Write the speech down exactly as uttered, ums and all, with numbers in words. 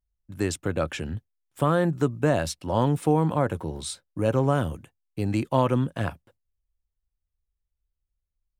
this production, find the best long-form articles read aloud in the Audm app.